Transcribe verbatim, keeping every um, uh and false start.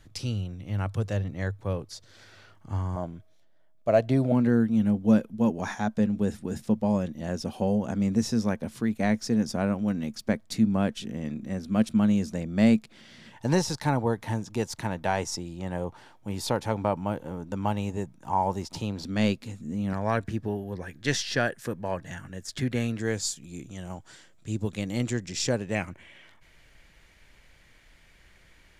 teen, and I put that in air quotes. Um, but I do wonder, you know, what, what will happen with, with football and, as a whole. I mean, this is like a freak accident, so I don't wouldn't expect too much and as much money as they make. And this is kind of where it kind of gets kind of dicey, you know, when you start talking about mo- uh, the money that all these teams make. You know, a lot of people would like, just shut football down. It's too dangerous. You, you know, people get injured, just shut it down.